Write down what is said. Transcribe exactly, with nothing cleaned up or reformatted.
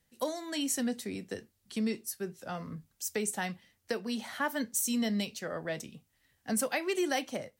only symmetry that commutes with um, space-time that we haven't seen in nature already. And so I really like it.